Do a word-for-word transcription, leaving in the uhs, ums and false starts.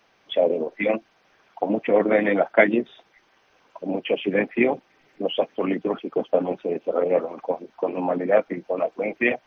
mucha devoción, con mucho orden en las calles, con mucho silencio. Los actos litúrgicos también se desarrollaron con, con normalidad y con afluencia.